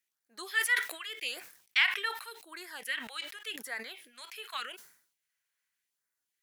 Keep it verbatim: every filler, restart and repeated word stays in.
দু হাজার কুড়িতে এক লক্ষ কুড়ি হাজার বৈদ্যুতিক যানের নথিকরণ